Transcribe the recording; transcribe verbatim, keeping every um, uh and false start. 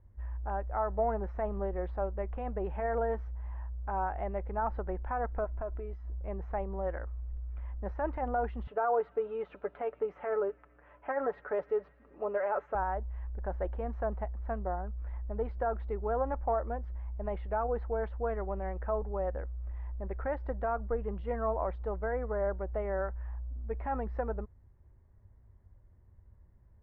uh, are born in the same litter. So there can be hairless, uh, and there can also be powder puff puppies in the same litter. Now, suntan lotion should always be used to protect these hairless, hairless cristids when they're outside, because they can sun sunburn. And these dogs do well in apartments, and they should always wear a sweater when they're in cold weather. And the crested dog breed in general are still very rare, but they are becoming some of the